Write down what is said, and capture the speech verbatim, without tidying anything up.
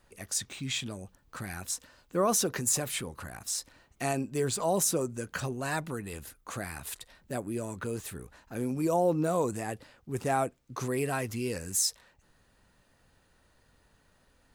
executional crafts. There are also conceptual crafts. And there's also the collaborative craft that we all go through. I mean, we all know that without great ideas